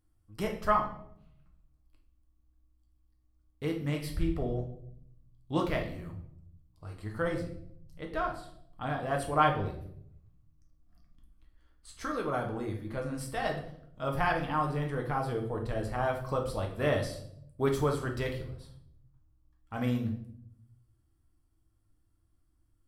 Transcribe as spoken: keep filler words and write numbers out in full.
get Trump. It makes people look at you like you're crazy. It does. I, that's what I believe. It's truly what I believe, because instead of having Alexandria Ocasio-Cortez have clips like this, which was ridiculous. I mean,